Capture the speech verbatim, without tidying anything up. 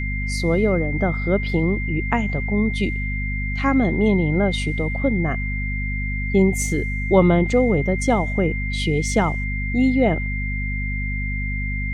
所有人的和平与爱的工具，他们面临了许多困难。因此，我们周围的教会、学校、医院